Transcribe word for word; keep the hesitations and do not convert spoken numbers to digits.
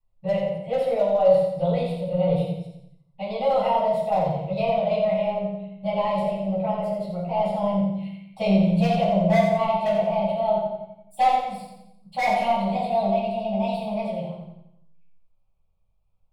that Israel was the least of the nations. And you know how that started. It began with Abraham, then Isaac, and the promises were passed on to Jacob and birthright. Jacob had twelve sons, twelve tribes of Israel, and they became a nation of Israel.